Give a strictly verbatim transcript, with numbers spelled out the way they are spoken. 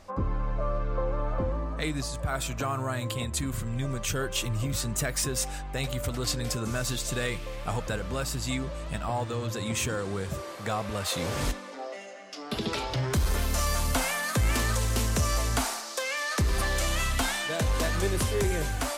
Hey, this is Pastor John Ryan Cantu from Pneuma Church in Houston, Texas. Thank you for listening to the message today. I hope that it blesses you and all those that you share it with. God bless you. That, that ministry and